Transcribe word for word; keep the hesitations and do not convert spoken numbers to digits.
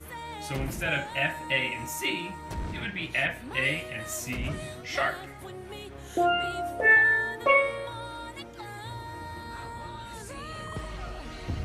So instead of F, A, and C, it would be F, A, and C sharp.